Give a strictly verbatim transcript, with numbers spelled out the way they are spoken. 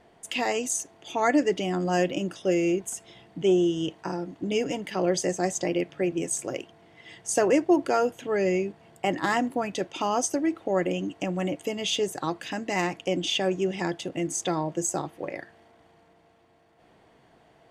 this case, part of the download includes the um, new in colors, as I stated previously. So it will go through, and I'm going to pause the recording, and when it finishes I'll come back and show you how to install the software.